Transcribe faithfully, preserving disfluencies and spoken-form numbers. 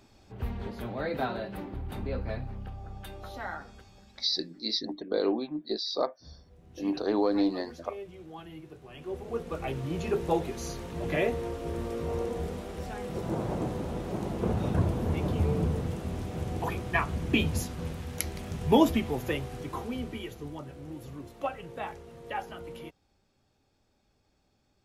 Just don't worry about it. It'll be okay. Sure. كيسديس انت باروين الصف انت غيوانين انت. I understand you wanting to get the blank over with, but I need you to focus, okay? Sorry. Thank you. Okay, now bees. Most people think that the queen bee is the one that rules the roost, but in fact, that's not the case.